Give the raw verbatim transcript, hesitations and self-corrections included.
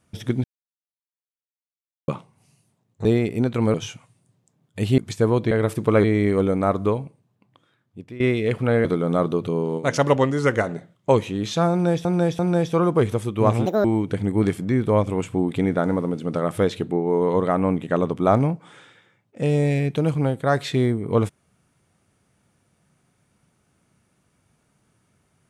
Είναι τρομερός. Έχει, πιστεύω ότι γραφτεί πολλά ο Λεωνάρντο. Γιατί έχουν για τον Λεωνάρντο το. Να ξαπροπονητής δεν κάνει. Όχι, σαν, σαν, σαν στο ρόλο που έχει το αυτού του άνθρωπου, του τεχνικού διευθυντή, του άνθρωπο που κινεί τα νήματα με τις μεταγραφές και που οργανώνει και καλά το πλάνο. Ε, τον έχουν κράξει όλα αυτά.